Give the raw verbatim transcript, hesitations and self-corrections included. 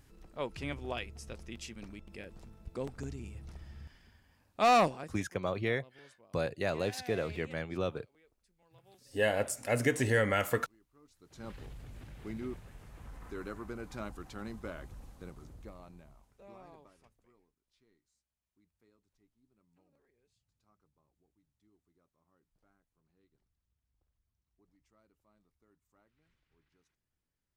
Oh, King of Lights. That's the achievement we get. Go goody. Oh, I please come out here. Well. But yeah, Yay! Life's good out here, man. We love it. We have two more levels? Yeah, that's that's good to hear, man. For we approached the temple, we knew if there had ever been a time for turning back, then it was gone now. Oh, blinded by the thrill of the chase, we'd failed to take even a moment oh, to talk about what we'd do if we got the heart back from Hagen. Would we try to find the third fragment, or just